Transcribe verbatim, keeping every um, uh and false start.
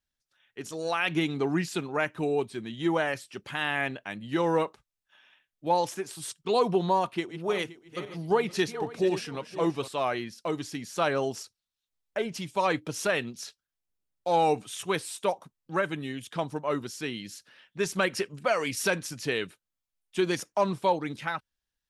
It's lagging the recent records in the U S, Japan, and Europe, whilst it's a global market with the greatest proportion of oversized overseas sales. eighty-five percent of Swiss stock revenues come from overseas. This makes it very sensitive to this unfolding cap.